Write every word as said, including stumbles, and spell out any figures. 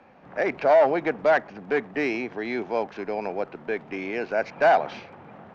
Hey, Tall, when we get back to the Big D, for you folks who don't know what the Big D is, that's Dallas.